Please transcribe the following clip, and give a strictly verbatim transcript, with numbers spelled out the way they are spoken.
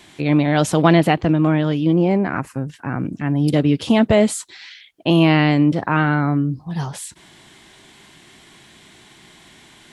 your murals. So one is at the Memorial Union off of um, on the U W campus. And um, what else?